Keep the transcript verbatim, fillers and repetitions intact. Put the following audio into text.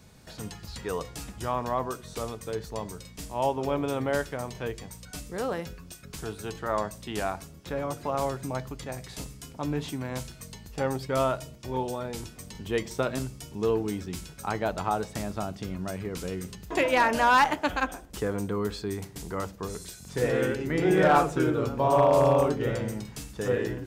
Skillet. John Roberts, Seventh Day Slumber. All the women in America I'm taking. Really? Chris Zitrower, T I J R Flowers, Michael Jackson. I miss you, man. Cameron Scott, Lil Wayne. Jake Sutton, Lil Weezy. I got the hottest hands-on team right here, baby. Yeah, not. Kevin Dorsey, Garth Brooks. Take me out to the ball game. Take